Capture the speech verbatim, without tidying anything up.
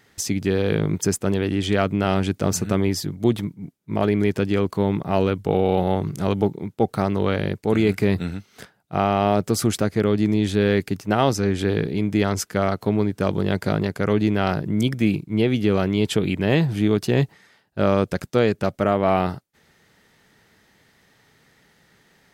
si, kde cesta nevedie žiadna, že tam sa tam ísť buď malým lietadielkom, alebo, alebo po kanoe, po rieke. Mm-hmm. A to sú už také rodiny, že keď naozaj, že indiánska komunita alebo nejaká, nejaká rodina nikdy nevidela niečo iné v živote, tak to je tá pravá